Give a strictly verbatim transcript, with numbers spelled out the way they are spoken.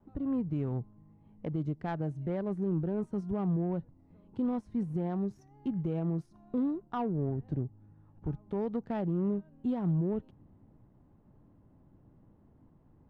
sempre me deu. É dedicada às belas lembranças do amor que nós fizemos e demos um ao outro, por todo o carinho e amor que